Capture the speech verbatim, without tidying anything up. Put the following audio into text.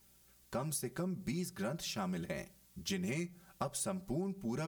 कम से कम बीस ग्रंथ शामिल हैं, जिन्हें अब संपूर्ण पूरब